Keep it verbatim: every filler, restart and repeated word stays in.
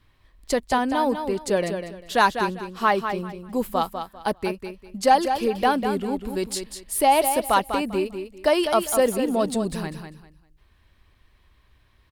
ਚੱਟਾਨਾਂ ਉੱਤੇ ਚੜ੍ਹਨ, ਟ੍ਰੈਕਿੰਗ, ਹਾਈਕਿੰਗ, ਗੁਫ਼ਾ ਅਤੇ ਜਲ ਖੇਡਾਂ ਦੇ ਰੂਪ ਵਿੱਚ ਸੈਰ ਸਪਾਟੇ ਦੇ ਕਈ ਅਵਸਰ ਵੀ ਮੌਜੂਦ ਹਨ।